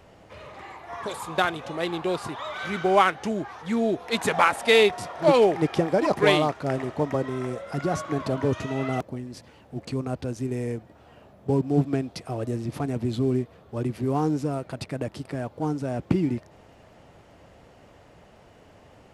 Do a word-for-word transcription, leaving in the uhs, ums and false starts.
Toss ndani Tumaini Ndosi. Dribble one two. You it's a basket. Oh. Nikiangalia kwa haraka ni kwamba ni adjustment ambayo tunaona Queens, ukiona hata zile ball movement hawajazifanya vizuri walivyoanza katika dakika ya kwanza ya pili.